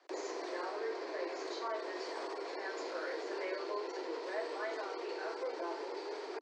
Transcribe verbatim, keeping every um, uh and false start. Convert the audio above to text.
Gallery Place Chinatown transfer is available to the red light on the upper level.